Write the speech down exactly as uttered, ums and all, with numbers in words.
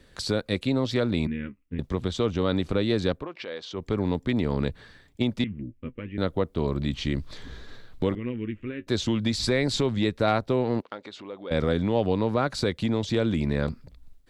e chi non si allinea. Il professor Giovanni Fraiese a processo per un'opinione in tv, a pagina quattordici. Borgonovo riflette sul dissenso vietato anche sulla guerra. Il nuovo Novax è chi non si allinea.